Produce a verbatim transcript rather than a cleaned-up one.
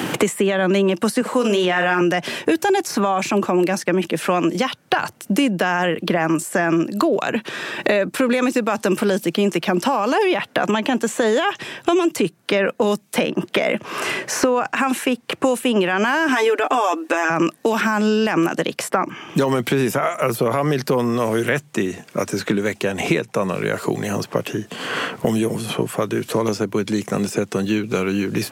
taktiserande, inget positionerande, utan ett svar som kom ganska mycket från hjärtat. Det är där gränsen går. Eh, problemet är bara att en politiker inte kan tala ur hjärtat. Man kan inte säga vad man tycker och tänker. Så han fick på fingrarna, han gjorde avbön och han lämnade riksdagen. Ja, men precis. Alltså, Hamilton har ju rätt i att det skulle väcka en helt annan reaktion i hans parti om Jomshof hade uttalat sig på ett liknande sätt om judar och judiskt.